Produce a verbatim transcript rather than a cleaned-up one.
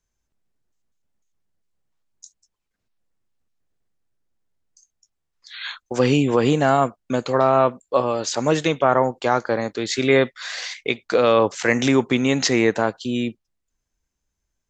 वही वही ना। मैं थोड़ा अ, समझ नहीं पा रहा हूँ क्या करें, तो इसीलिए एक फ्रेंडली ओपिनियन चाहिए था कि